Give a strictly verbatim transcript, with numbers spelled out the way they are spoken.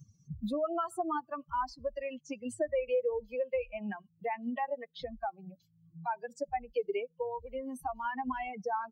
June മാസം മാത്രം ആശുപത്രിയിൽ ചികിത്സ തേടിയ രോഗികളുടെ എണ്ണം രണ്ടര ലക്ഷം കവിഞ്ഞു. പകർച്ചപ്പനിക്കെതിരെ കോവിഡിന് സമാനമായ ജാഗ്രത